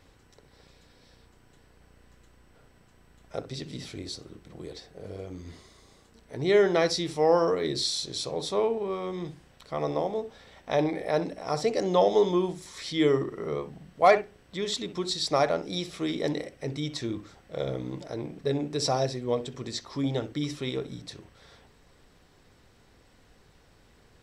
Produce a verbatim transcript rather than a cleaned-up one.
And bishop d three is a little bit weird. Um, and here knight c four is is also um, kind of normal. And and I think a normal move here, uh, white usually puts his knight on e three and and d two, um, and then decides if you want to put his queen on b three or e two.